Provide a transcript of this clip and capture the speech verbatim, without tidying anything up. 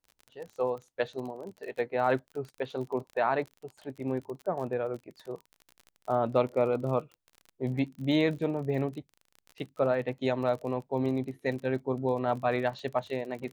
So special moment এটাকে আরেকটু special করতে, আরেকটু স্মৃতিময় করতে আমাদের আরো কিছু আহ, দরকার। ধর বি- বিয়ের জন্য ভেন্যু ঠিক ঠিক করা, এটা কি আমরা কোনো কমিউনিটি সেন্টারে করব না বাড়ির আশেপাশে নাকি